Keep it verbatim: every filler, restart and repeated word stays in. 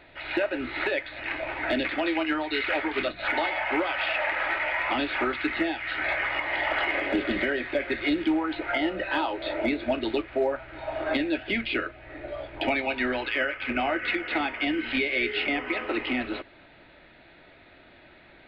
seven six, and the twenty-one-year-old is over with a slight brush on his first attempt. He's been very effective indoors and out. He is one to look for in the future. twenty-one-year-old Eric Kennard, two-time N C double A champion for the Kansas